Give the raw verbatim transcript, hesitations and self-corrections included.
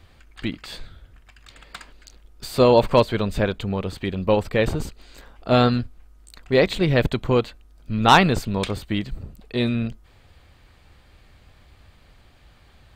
speed. So of course we don't set it to motor speed in both cases. Um, we actually have to put minus motor speed in